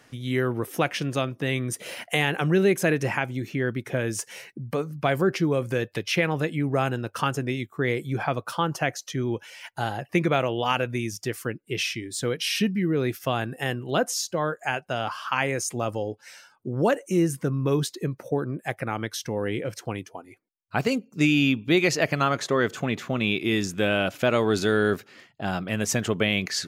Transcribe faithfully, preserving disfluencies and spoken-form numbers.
year reflections on things. And I'm really excited to have you here because b- by virtue of the, the channel that you run and the content that you create, you have a context to uh, think about a lot of these different issues. So it should be really fun. And let's start at the highest level. What is the most important economic story of twenty twenty? I think the biggest economic story of twenty twenty is the Federal Reserve um, and the central banks